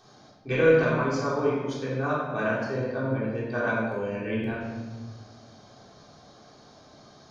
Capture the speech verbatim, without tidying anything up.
Gero eta maizago ikusten da baratzeetan berdetarako erreinaldia.